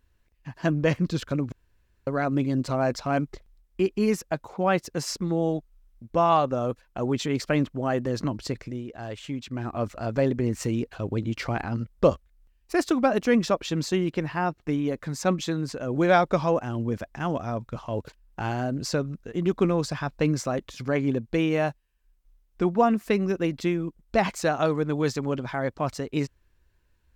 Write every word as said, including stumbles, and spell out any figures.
and then just kind of around the entire time. It is a quite a small bar, though, uh, which explains why there's not particularly a huge amount of availability uh, when you try and book. So let's talk about the drinks options. So you can have the uh, consumptions uh, with alcohol and without alcohol. Um, so you can also have things like just regular beer. The one thing that they do better over in the Wizarding World of Harry Potter is